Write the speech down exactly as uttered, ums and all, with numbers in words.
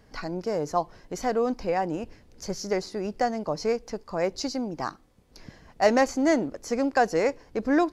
단계에서 새로운 대안이 제시될 수 있다는 것이 특허의 취지입니다. 엠에스는 지금까지 블록